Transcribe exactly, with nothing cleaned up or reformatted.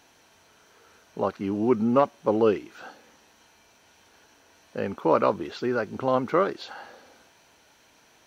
like you would not believe. And quite obviously they can climb trees.